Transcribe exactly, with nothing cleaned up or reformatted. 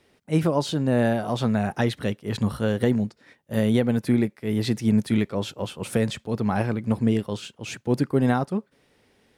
Even als een, uh, als een uh, ijsbreker is nog, uh, Raymond. Uh, jij bent natuurlijk, uh, je zit hier natuurlijk als, als, als fansupporter, maar eigenlijk nog meer als, als supportercoördinator.